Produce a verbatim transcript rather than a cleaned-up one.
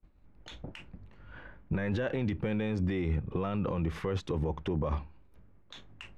Niger Independence Day land on the first of October.